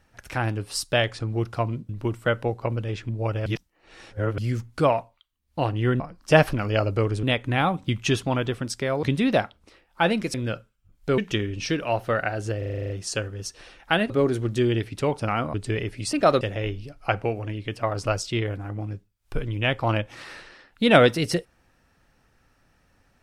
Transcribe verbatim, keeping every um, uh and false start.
kind of specs and wood com- wood fretboard combination, whatever you've got on your, definitely other builders neck now, you just want a different scale, you can do that. I think it's something that builders should do and should offer as a service. And if builders would do it, if you talk to them, I would do it if you think other said, hey, I bought one of your guitars last year and I want to put a new neck on it. You know, it's it's